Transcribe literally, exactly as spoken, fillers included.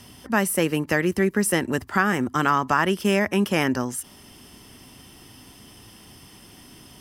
by saving thirty-three percent with Prime on all body care and candles.